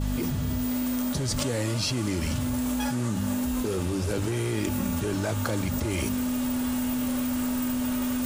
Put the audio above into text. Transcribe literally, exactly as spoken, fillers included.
tout ce qui est ingénierie. Mmh. Vous avez de la qualité.